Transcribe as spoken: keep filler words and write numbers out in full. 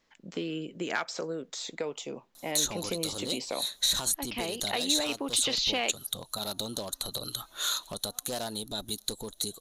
the the absolute go-to and continues to be so. Okay, are you able to just share